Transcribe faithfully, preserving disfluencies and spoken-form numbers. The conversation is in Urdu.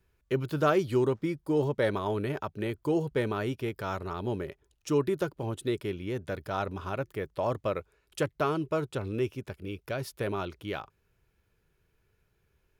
ابتدائی یورپی کوہ پیماؤں نے اپنے کوہ پیمائی کے کارناموں میں چوٹی تک پہنچنے کے لیے درکار مہارت کے طور پر چٹان پر چڑھنے کی تکنیک کا استعمال کیا۔